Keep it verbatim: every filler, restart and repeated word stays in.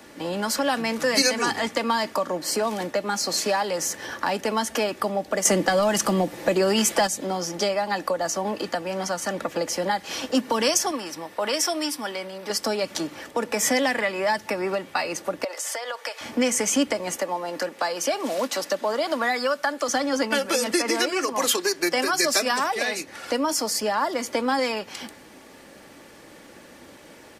Y no solamente del tema, el tema de corrupción, en temas sociales, hay temas que como presentadores, como periodistas nos llegan al corazón y también nos hacen reflexionar. Y por eso mismo, por eso mismo, Lenin, yo estoy aquí, porque sé la realidad que vive el país, porque sé lo que necesita en este momento el país. Y hay muchos, te podría enumerar, llevo tantos años en el, en el periodismo. Por eso, de, de, temas de, de sociales, temas sociales, tema de...